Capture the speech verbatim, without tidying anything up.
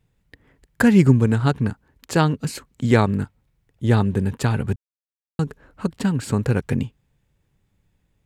ꯀꯔꯤꯒꯨꯝꯕ ꯅꯍꯥꯛꯅ ꯆꯥꯡ ꯑꯁꯨꯛ ꯌꯥꯝꯅ ꯌꯥꯝꯗꯅ ꯆꯥꯔꯕꯗꯤ ꯅꯍꯥꯛ ꯍꯛꯆꯥꯡ ꯁꯣꯟꯊꯔꯛꯀꯅꯤ꯫